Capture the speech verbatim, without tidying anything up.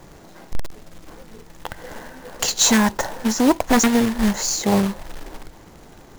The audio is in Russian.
чат звук поставим на всю